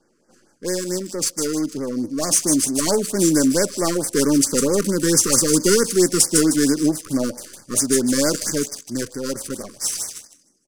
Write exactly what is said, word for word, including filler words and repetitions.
Er nimmt das Bild und lasst uns laufen in dem Wettlauf, der uns verordnet ist. Also auch dort wird das Bild wieder aufgenommen. Also ihr merkt, wir dürfen das.